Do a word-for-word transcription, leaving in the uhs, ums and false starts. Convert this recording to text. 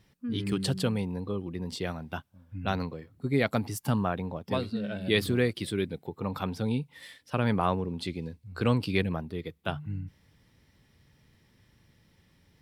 이 음. 교차점에 있는 걸 우리는 지향한다 음. 라는 거예요. 그게 약간 비슷한 말인 것 같아요. 맞아요. 예술에 기술을 넣고 그런 감성이 사람의 마음을 움직이는 그런 기계를 만들겠다. 음.